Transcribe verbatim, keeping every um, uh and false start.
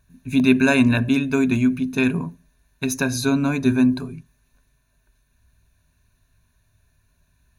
Videblaj en la bildoj de Jupitero estas zonoj de ventoj.